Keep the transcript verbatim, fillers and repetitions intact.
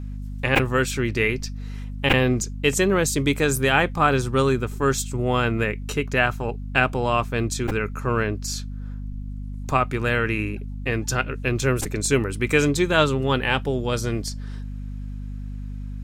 anniversary date. And it's interesting because the iPod is really the first one that kicked Apple Apple off into their current popularity in, t- in terms of consumers. Because in two thousand one, Apple wasn't